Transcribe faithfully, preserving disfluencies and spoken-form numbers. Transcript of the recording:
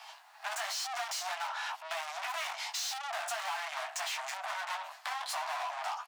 那在西单期间呢，每一位新的在押人员在审讯过程中都遭到了殴打。